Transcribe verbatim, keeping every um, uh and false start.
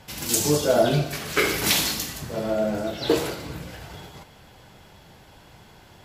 bukusan.